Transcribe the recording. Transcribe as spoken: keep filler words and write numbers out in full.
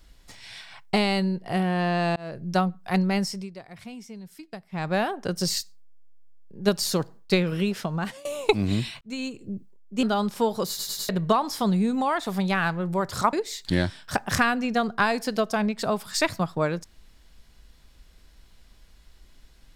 En, uh, dan, en mensen die er geen zin in feedback hebben, dat is, dat is een soort theorie van mij, mm-hmm. die, die dan volgens de band van humor, zo van ja, het wordt grapjes, yeah. ga, gaan die dan uiten dat daar niks over gezegd mag worden.